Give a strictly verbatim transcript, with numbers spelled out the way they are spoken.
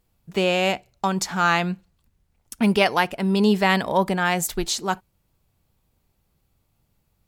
there on time and get like a minivan organized, which luckily